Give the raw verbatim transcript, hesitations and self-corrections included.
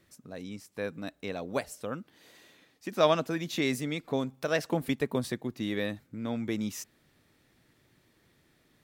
la Eastern e la Western, si trovano tredicesimi con tre sconfitte consecutive, non benissimo.